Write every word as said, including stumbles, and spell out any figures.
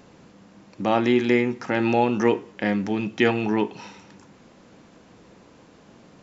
Bali Lane Claymore Road and Boon Tiong Road